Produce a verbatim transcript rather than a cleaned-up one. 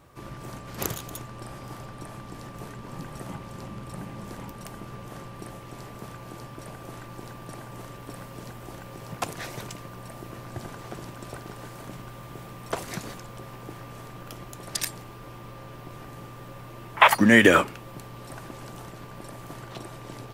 Grenade out.